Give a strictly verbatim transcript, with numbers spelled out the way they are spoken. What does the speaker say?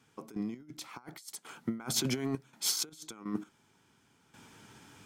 about the new text messaging system